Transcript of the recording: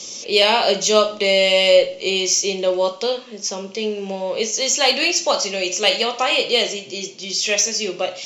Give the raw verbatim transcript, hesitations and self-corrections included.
Yeah, a job that is in the water. It's something more, it's it's like doing sports, you know, it's like you're tired, yes, it it distresses you, but